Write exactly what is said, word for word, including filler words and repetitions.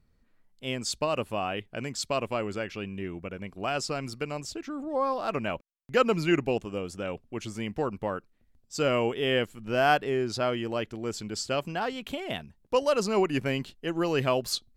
And Spotify. I think Spotify was actually new, but I think last time's been on Stitcher for a while. I don't know. Gundam's new to both of those, though, which is the important part. So if that is how you like to listen to stuff, now you can. But let us know what you think. It really helps.